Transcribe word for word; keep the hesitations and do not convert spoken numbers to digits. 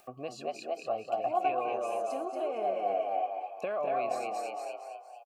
This week, like, I feel stupid. They're always